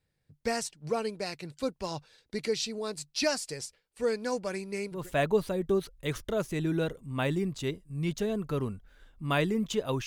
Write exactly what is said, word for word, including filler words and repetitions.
best running back in football because she wants justice for a nobody named phagocytose extracellular मायलिनचे निचयन करून मायलिनचे औषध